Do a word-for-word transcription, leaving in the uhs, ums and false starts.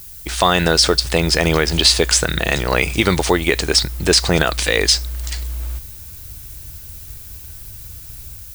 you find those sorts of things anyways and just fix them manually, even before you get to this, this cleanup phase.